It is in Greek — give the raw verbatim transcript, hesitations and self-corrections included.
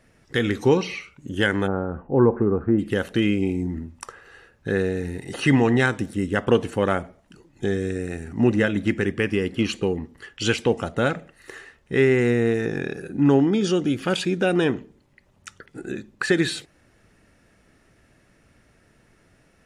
Τελικώς, για να ολοκληρωθεί και αυτή ε, χειμωνιάτικη για πρώτη φορά ε, μουντιαλική περιπέτεια εκεί στο ζεστό Κατάρ, ε, νομίζω ότι η φάση ήταν, ε, ξέρεις,